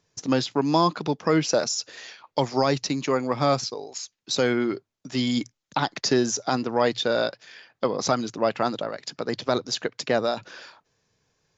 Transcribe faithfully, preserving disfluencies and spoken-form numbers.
the most remarkable process of writing during rehearsals. So the actors and the writer, well, Simon is the writer and the director, but they develop the script together.